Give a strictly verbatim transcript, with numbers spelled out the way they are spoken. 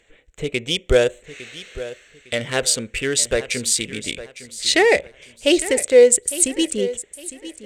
Take a deep breath, take a deep breath, and have some pure spectrum C B D. Sure. Hey, sisters, C B D.